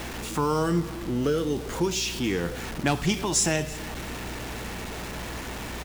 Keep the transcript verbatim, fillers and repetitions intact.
firm little push here. Now, people said,